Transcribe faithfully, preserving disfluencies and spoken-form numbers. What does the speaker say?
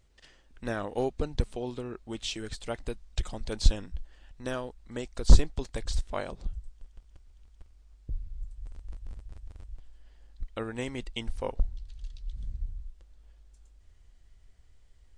Now open the folder which you extracted the contents in. Now make a simple text file. Rename it info.